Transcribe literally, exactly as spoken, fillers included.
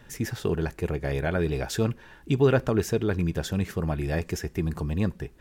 precisas sobre las que recaerá la delegación y podrá establecer las limitaciones y formalidades que se estimen convenientes,